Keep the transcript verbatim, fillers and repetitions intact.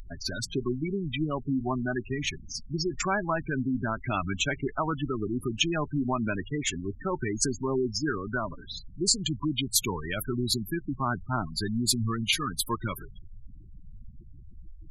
access to the leading G L P one medications. Visit try life M D dot com and check your eligibility for G L P one medication with copays as low as zero dollars. Listen to Bridget's story after losing fifty-five pounds and using her insurance for coverage.